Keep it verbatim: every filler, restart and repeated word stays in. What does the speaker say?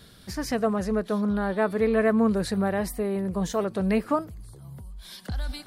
Σας εδώ μαζί με τον Γαβρίλ Ρεμούντο σήμερα στην κονσόλα των ήχων.